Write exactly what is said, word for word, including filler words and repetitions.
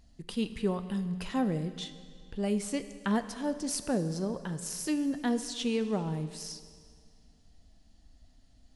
To keep your own carriage, place it at her disposal as soon as she arrives.